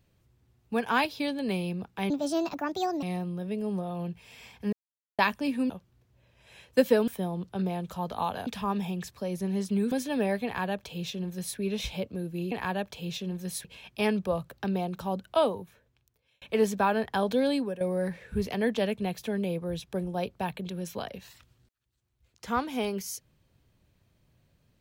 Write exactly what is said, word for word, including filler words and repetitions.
When I hear the name, I envision a grumpy old man living alone, and exactly whom the film film A Man Called Otto. Tom Hanks plays in his new was an American adaptation of the Swedish hit movie, an adaptation of the and book A Man Called Ove. It is about an elderly widower whose energetic next-door neighbors bring light back into his life. Tom Hanks